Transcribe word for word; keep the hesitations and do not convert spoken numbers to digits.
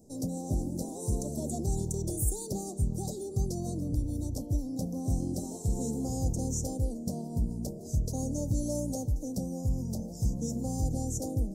With my dance,